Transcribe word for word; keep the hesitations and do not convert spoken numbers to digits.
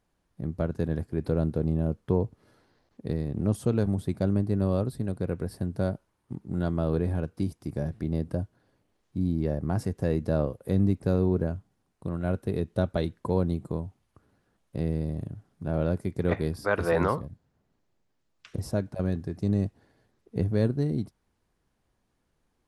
en parte en el escritor Antonin Artaud, eh, no solo es musicalmente innovador, sino que representa una madurez artística de Spinetta y además está editado en dictadura, con un arte de tapa icónico. eh, la verdad que creo Es que es verde, ¿no? esencial. Exactamente, tiene, es verde y